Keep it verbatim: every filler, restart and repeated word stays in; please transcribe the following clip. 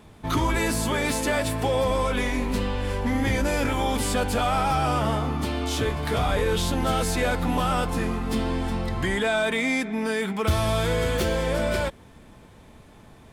Кулі свистять в полі, міни рвуться там. Чекаєш нас, як мати, біля рідних брам.